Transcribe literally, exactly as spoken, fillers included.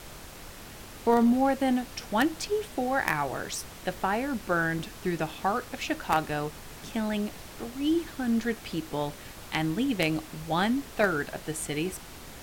For more than twenty-four hours, the fire burned through the heart of Chicago, killing three hundred people and leaving one-third of the city's